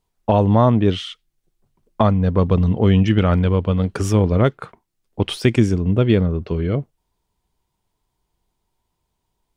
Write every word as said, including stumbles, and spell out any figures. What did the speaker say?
Alman bir anne babanın, oyuncu bir anne babanın kızı olarak otuz sekiz yılında Viyana'da doğuyor.